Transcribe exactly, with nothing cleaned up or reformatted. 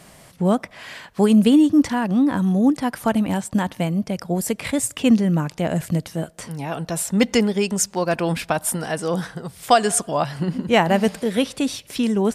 wo in wenigen Tagen am Montag vor dem ersten Advent der große Christkindlmarkt eröffnet wird. Ja, und das mit den Regensburger Domspatzen, also volles Rohr. Ja, da wird richtig viel los.